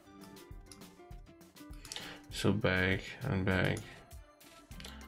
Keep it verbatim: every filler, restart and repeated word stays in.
So back and back.